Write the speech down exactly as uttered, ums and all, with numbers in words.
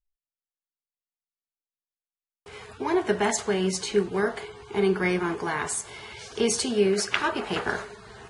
One of the best ways to work and engrave on glass is to use copy paper.